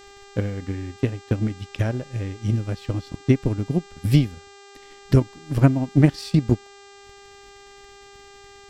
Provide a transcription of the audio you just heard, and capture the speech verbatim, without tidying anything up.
euh, le directeur médical et innovation en santé pour le groupe Vive. Donc vraiment, merci beaucoup.